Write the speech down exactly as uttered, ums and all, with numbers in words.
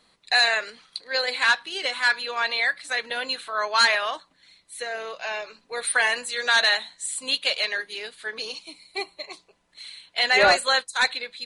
um, really happy to have you on air because I've known you for a while. So um, we're friends. You're not a sneaker interview for me. And I yeah. always love talking to people